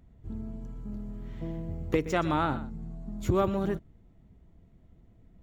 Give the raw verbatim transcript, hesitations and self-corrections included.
ପେଚା ମା ଛୁଆ ମୁହଁରେ